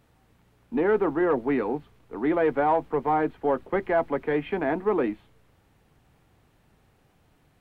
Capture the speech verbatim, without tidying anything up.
Near the rear wheels, the relay valve provides for quick application and release